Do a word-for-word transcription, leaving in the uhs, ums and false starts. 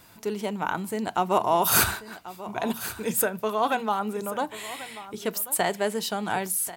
Natürlich ein Wahnsinn, aber auch, aber Weihnachten auch. Ist einfach auch ein Wahnsinn, oder? Ein Wahnsinn, ich habe es zeitweise schon als